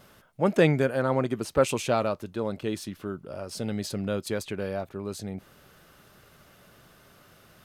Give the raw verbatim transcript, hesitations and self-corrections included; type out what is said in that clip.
One thing that, and I want to give a special shout out to Dylan Casey for uh, sending me some notes yesterday after listening